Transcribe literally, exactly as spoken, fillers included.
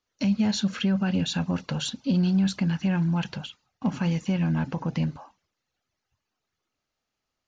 Ella sufrió varios abortos y niños que nacieron muertos, o fallecieron al poco tiempo.